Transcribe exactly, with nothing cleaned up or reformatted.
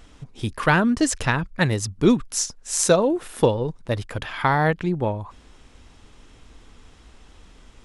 He crammed his cap and his boots so full that he could hardly walk.